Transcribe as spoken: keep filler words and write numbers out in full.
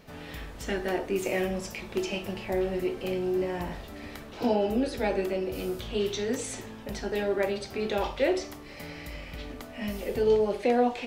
so that these animals could be taken care of in uh, homes rather than in cages until they were ready to be adopted. And the little feral